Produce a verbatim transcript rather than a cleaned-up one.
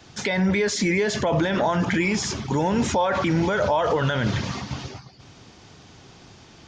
This can be a serious problem on trees grown for timber or ornament.